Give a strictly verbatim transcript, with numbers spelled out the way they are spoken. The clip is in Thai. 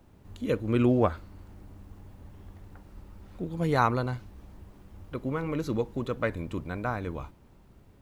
เหี้ยกูไม่รู้อ่ะกูก็พยายามแล้วนะแต่กูแม่งไม่รู้สึกว่ากูจะไปถึงจุดนั้นได้เลยว่ะ